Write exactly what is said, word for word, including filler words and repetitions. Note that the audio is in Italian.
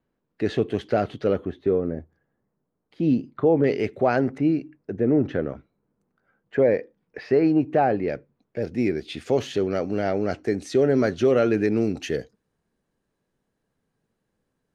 che sottostà a tutta la questione. Chi, come e quanti denunciano. Cioè, se in Italia, per dire, ci fosse una, una, un'attenzione maggiore alle denunce,